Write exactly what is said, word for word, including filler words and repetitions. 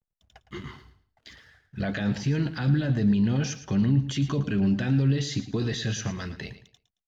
La canción habla de Minogue con un chico preguntándole si puede ser su amante.